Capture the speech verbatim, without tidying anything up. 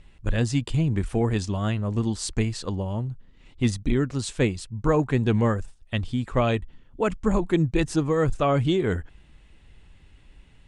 But as he came before his line a little space along, his beardless face broke into mirth, and he cried, "What broken bits of earth are here?"